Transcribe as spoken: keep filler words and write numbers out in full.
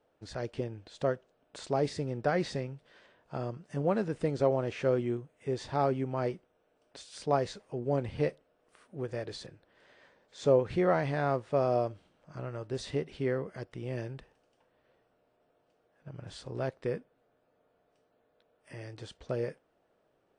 I can start slicing and dicing. Um, and one of the things I want to show you is how you might slice a one hit with Edison. So here I have, uh, I don't know, this hit here at the end. I'm going to select it and just play it